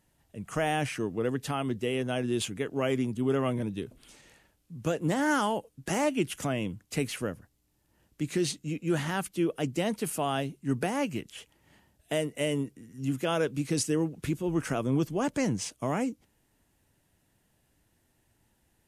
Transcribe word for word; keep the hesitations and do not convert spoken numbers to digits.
and crash or whatever time of day and night it is, or get writing, do whatever I'm going to do. But now baggage claim takes forever because you, you have to identify your baggage. And and you've got to, because there were people were traveling with weapons, all right?